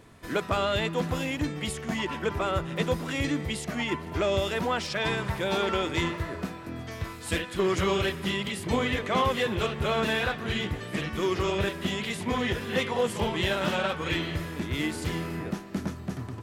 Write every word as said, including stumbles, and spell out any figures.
Le pain est au prix du biscuit, le pain est au prix du biscuit, l'or est moins cher que le riz. C'est toujours les petits qui se mouillent quand viennent l'automne et la pluie. C'est toujours les petits qui se mouillent, les gros sont bien à l'abri ici.